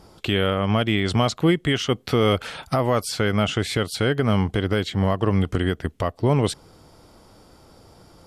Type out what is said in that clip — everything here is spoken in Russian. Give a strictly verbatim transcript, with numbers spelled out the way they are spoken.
Мария из Москвы пишет: овации наше сердце Эгоном. Передайте ему огромный привет и поклон.